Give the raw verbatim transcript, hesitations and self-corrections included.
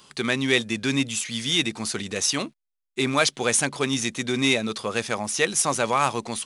manuel des données du suivi et des consolidations. Et moi, je pourrais synchroniser tes données à notre référentiel sans avoir à reconstruire.